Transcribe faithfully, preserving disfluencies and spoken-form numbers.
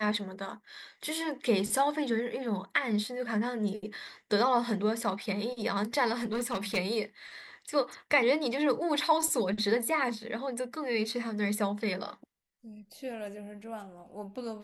啊什么的，就是给消费者一种暗示，就好像你得到了很多小便宜，然后占了很多小便宜，就感觉你就是物超所值的价值，然后你就更愿意去他们那儿消费了。对，去了就是赚了。我不得不